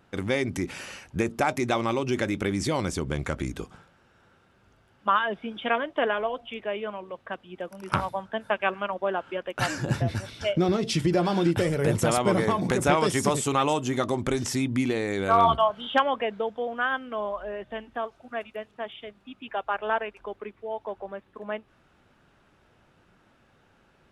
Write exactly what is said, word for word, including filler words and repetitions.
interventi dettati da una logica di previsione, se ho ben capito. Ma sinceramente la logica io non l'ho capita, quindi sono ah. contenta che almeno voi l'abbiate capita. Perché... No, noi ci fidavamo di te, in realtà. Pensavamo, che, che pensavamo potessi... ci fosse una logica comprensibile. No, no, diciamo che dopo un anno, eh, senza alcuna evidenza scientifica, parlare di coprifuoco come strumento